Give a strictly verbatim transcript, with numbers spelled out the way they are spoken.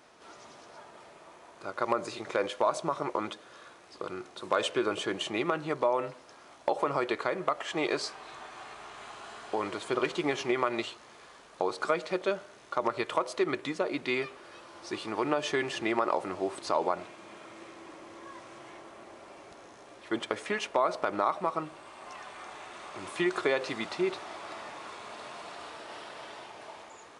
Da kann man sich einen kleinen Spaß machen und so ein, zum Beispiel so einen schönen Schneemann hier bauen. Auch wenn heute kein Backschnee ist und es für den richtigen Schneemann nicht ausgereicht hätte, kann man hier trotzdem mit dieser Idee sich einen wunderschönen Schneemann auf den Hof zaubern. Ich wünsche euch viel Spaß beim Nachmachen und viel Kreativität.